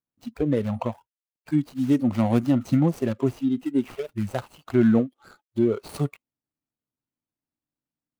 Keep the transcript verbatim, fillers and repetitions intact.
un petit peu, mais elle est encore peu utilisée, donc j'en redis un petit mot, c'est la possibilité d'écrire des articles longs de structure